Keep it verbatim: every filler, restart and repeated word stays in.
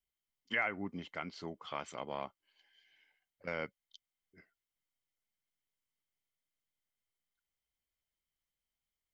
Ja, gut, nicht ganz so krass, aber äh,